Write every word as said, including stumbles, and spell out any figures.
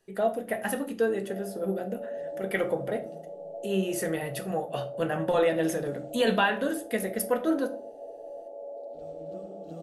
complicado porque hace poquito, de hecho, lo estuve jugando porque lo compré y se me ha hecho como oh, una embolia en el cerebro. Y el Baldur's, que sé que es por turnos,